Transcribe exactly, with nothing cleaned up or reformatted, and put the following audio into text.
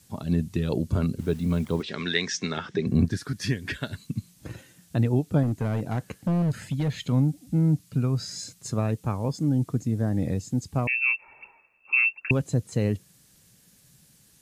eine der Opern, über die man, glaube ich, am längsten nachdenken und diskutieren kann. Eine Oper in drei Akten, vier Stunden plus zwei Pausen, inklusive eine Essenspause. Kurz erzählt,